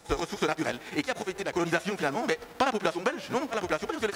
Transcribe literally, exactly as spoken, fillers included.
ressources naturelles et qui a profité de la colonisation finalement, mais pas la population belge, non, pas la population belge,